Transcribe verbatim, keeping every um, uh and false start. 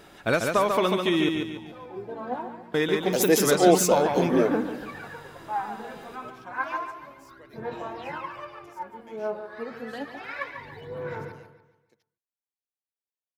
Ela estava falando que ele como se ele tivesse um salto.